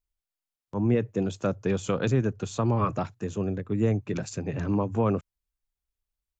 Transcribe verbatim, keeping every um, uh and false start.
olen miettinyt sitä, että jos se on esitetty samaan tahtiin suunnilleen kuin Jenkkilässä, niin eihän mä ole voinut